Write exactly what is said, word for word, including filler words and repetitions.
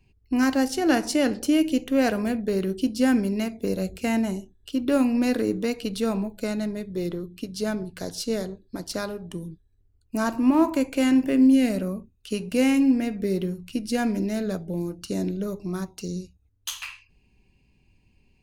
Ngat acel acel tye ki twero me bedo ki jamine pire kene ki dong me ribe ki jo mukene me bedo ki jami kacel macalo dul. Ngat mo keken pe myero ki geng me bedo ki jamine labongo tyen lok matir.